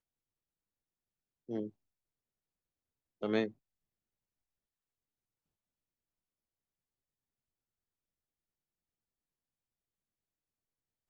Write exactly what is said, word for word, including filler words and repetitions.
مم. تمام.